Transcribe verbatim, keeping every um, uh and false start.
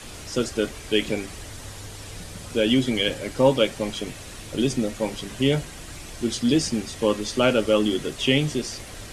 such that they can, they're using a, a callback function, a listener function here, which listens for the slider value that changes